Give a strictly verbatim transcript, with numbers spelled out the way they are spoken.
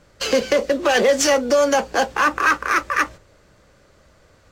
Parece a dona.